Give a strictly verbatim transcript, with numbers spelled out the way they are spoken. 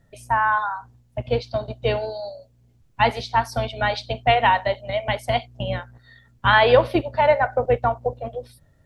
essa, essa questão de ter um, as estações mais temperadas, né? Mais certinha. Aí eu fico querendo aproveitar um pouquinho do